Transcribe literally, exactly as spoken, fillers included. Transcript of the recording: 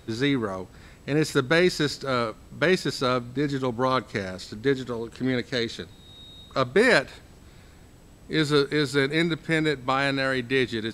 zero. And it's the basis, uh, basis of digital broadcast, digital communication. A bit is, a, is an independent binary digit. It's